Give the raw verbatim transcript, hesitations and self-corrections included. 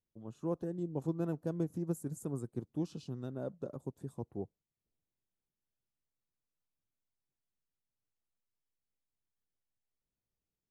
ومشروع تاني المفروض ان انا مكمل فيه بس لسه ما ذاكرتوش عشان انا ابدا اخد فيه خطوة.